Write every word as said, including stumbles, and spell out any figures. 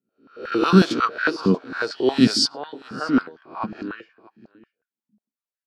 The village of Esso has only a small permanent population.